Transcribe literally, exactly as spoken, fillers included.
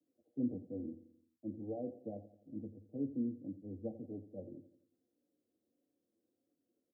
simple things, and to widespread interpretations and philosophical studies.